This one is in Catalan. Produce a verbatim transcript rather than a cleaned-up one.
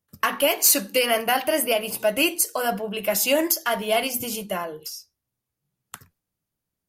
Aquests s'obtenen d'altres diaris petits o de publicacions a diaris digitals.